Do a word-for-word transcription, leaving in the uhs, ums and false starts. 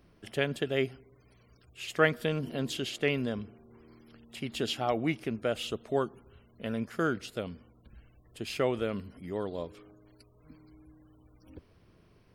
attend today. Strengthen and sustain them. Teach us how we can best support and encourage them to show them your love.